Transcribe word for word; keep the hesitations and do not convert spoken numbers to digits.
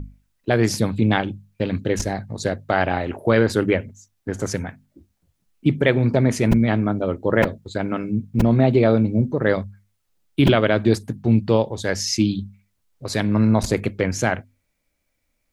la decisión final de la empresa, o sea, para el jueves o el viernes de esta semana. Y pregúntame si me han mandado el correo. O sea, no, no me ha llegado ningún correo. Y la verdad, yo a este punto, o sea, sí, o sea, no, no sé qué pensar.